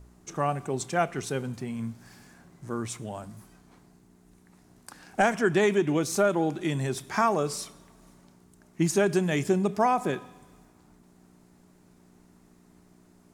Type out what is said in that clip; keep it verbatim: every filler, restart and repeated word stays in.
Chronicles chapter seventeen, verse one. After David was settled in his palace, he said to Nathan the prophet,